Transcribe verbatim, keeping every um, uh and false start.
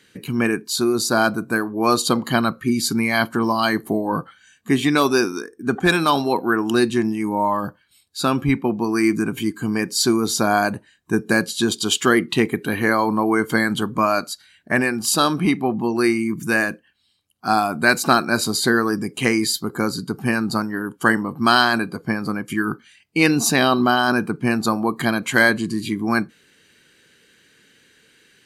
committed suicide, that there was some kind of peace in the afterlife, or because, you know, the, depending on what religion you are, some people believe that if you commit suicide, that that's just a straight ticket to hell, no ifs, ands, or buts. And then some people believe that uh, that's not necessarily the case, because it depends on your frame of mind. It depends on if you're in sound mind. It depends on what kind of tragedies you went